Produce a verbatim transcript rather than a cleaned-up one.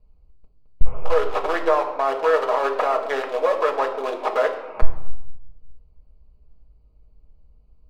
three Golf Mike, we're having a hard time hearing you. What runway can we expect?